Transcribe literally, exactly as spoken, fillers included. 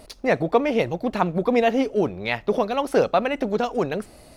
เนี่ยกูก็ไม่เห็นเพราะกูทำกูก็มีหน้าที่อุ่นไงทุกคนก็ต้องเสิร์ฟป่ะไม่ได้กูทั้งอุ่นทั้ง